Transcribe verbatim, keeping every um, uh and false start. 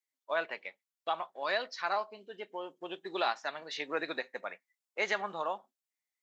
Oil থেকে। তো আমরা অয়েল ছাড়াও কিন্তু যে প্রযুক্তিগুলো আছে আমরা কিন্তু সেগুলো দিকেও দেখতে পারি। এই যেমন ধরো